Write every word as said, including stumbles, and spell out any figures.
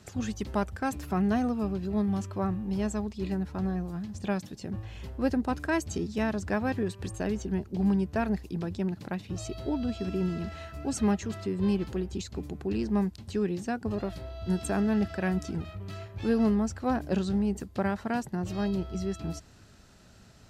Слушайте подкаст Фанайлова «Вавилон, Москва». Меня зовут Елена Фанайлова. Здравствуйте. В этом подкасте я разговариваю с представителями гуманитарных и богемных профессий о духе времени, о самочувствии в мире политического популизма, теории заговоров, национальных карантинов. «Вавилон, Москва», разумеется, парафраз названия известного